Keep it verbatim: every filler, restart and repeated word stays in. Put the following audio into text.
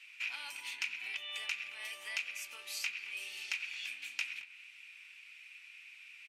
up and put them where they're supposed to be.